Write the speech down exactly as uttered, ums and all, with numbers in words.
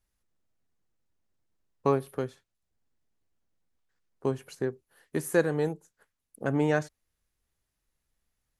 Pois, pois, pois, percebo. Eu, sinceramente, a mim acho